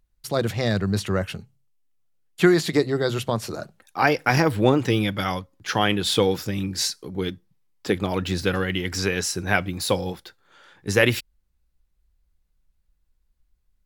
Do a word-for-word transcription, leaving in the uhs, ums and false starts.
sleight of hand or misdirection. Curious to get your guys' response to that. I, I have one thing about trying to solve things with technologies that already exist and have been solved, is that if